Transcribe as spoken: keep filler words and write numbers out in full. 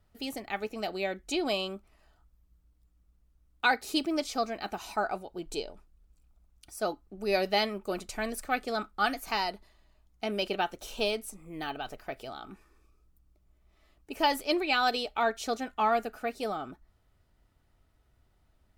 and everything that we are doing are keeping the children at the heart of what we do. So we are then going to turn this curriculum on its head and make it about the kids, not about the curriculum. Because in reality, our children are the curriculum.